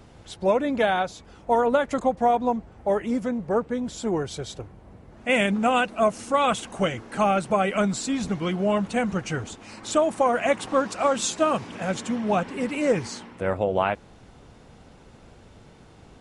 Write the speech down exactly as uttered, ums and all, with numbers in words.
exploding gas, or electrical problem, or even burping sewer system. And not a frost quake caused by unseasonably warm temperatures. So far, experts are stumped as to what it is. Their whole life